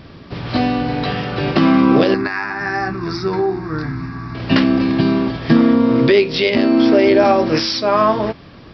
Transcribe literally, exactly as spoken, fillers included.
When the night was over, Big Jim played all the songs.